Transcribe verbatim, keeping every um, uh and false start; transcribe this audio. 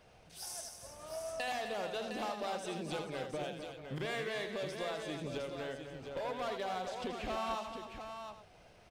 Eh, no, it doesn't top last season's opener, but very, very close to last season's opener. Oh my gosh, Kaká